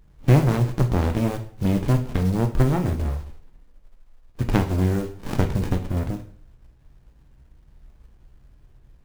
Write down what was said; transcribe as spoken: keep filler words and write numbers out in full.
He was the body of Major General Pereira, the Cavalier of Second Hippolyta.